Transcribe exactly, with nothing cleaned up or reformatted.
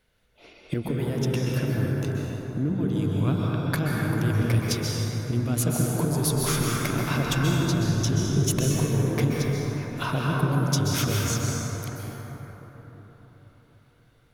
Enkobe ya Kigalikamande ni muraingwa kandi nigureebeka gye. Nimbaasa kugukozesa okushweka aha kinyonyi kyangye ekitarikureebeka gye ahabw'okuba nikinshwaza.